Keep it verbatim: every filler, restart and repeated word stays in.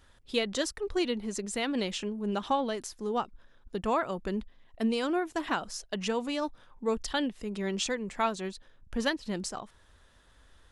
He had just completed his examination when the hall lights flew up, the door opened, and the owner of the house, a jovial, rotund figure in shirt and trousers, presented himself.